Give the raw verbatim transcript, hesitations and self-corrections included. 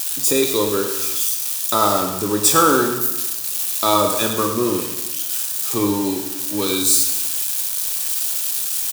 the takeover, um, the return of Ember Moon, who was